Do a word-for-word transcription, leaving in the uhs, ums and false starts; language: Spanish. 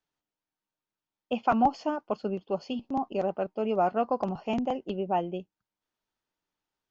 Es famosa por su virtuosismo y repertorio barroco como Händel y Vivaldi.